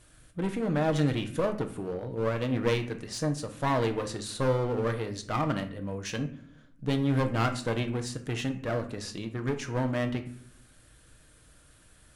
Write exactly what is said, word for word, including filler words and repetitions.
But if you imagine that he felt a fool, or at any rate that the sense of folly was his sole or his dominant emotion, then you have not studied with sufficient delicacy the rich romantic